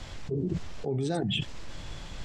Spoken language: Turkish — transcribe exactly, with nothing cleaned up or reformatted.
O güzelmiş.